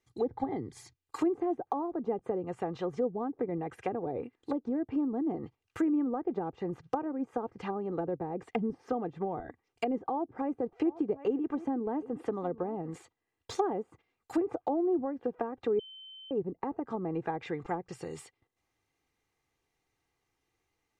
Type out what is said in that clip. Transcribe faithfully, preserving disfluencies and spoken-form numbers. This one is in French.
with Quince. Quince has all the jet-setting essentials you'll want for your next getaway, like European linen, premium luggage options, buttery soft Italian leather bags, and so much more. And is all priced at fifty to eighty percent less than similar brands. Plus, Quince only works with factories with safe and ethical manufacturing practices.